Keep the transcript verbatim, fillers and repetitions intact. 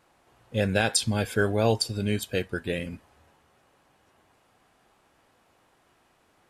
And that's my farewell to the newspaper game.